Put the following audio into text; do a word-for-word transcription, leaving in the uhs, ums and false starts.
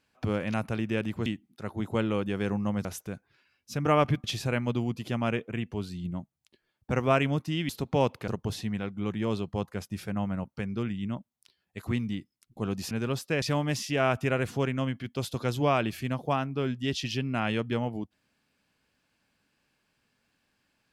è nata l'idea di questi, tra cui quello di avere un nome test. Sembrava più che ci saremmo dovuti chiamare Riposino. Per vari motivi, questo podcast è troppo simile al glorioso podcast di Fenomeno Pendolino, e quindi quello di Sene dello stesso. Siamo messi a tirare fuori nomi piuttosto casuali, fino a quando il dieci gennaio abbiamo avuto